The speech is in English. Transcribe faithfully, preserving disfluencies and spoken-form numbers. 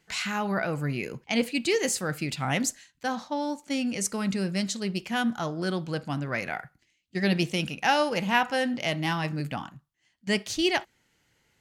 power over you. And if you do this for a few times, the whole thing is going to eventually become a little blip on the radar. You're going to be thinking, oh, it happened, and now I've moved on. The key to